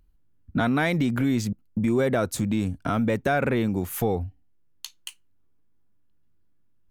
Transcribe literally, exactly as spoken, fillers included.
Na nine degrees be weather today and better rain go fall.